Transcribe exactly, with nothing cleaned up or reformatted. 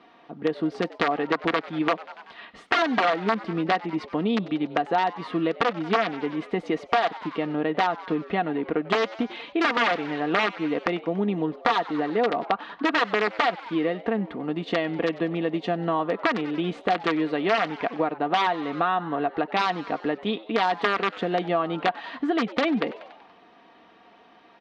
sul settore depurativo. Stando agli ultimi dati disponibili, basati sulle previsioni degli stessi esperti che hanno redatto il piano dei progetti, i lavori nella Locride per i comuni multati dall'Europa dovrebbero partire il trentuno dicembre duemiladiciannove, con in lista Gioiosa Ionica, Guardavalle, Mammola, Placanica, Platì, Riace e Roccella Ionica. Slitta invece